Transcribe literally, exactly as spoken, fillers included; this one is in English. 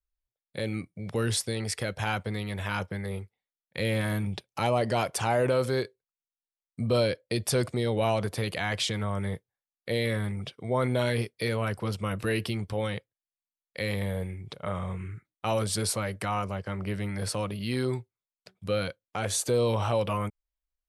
and worse things kept happening and happening. And I like got tired of it, but it took me a while to take action on it. And one night it like was my breaking point. And um, I was just like, God, like I'm giving this all to you, but I still held on.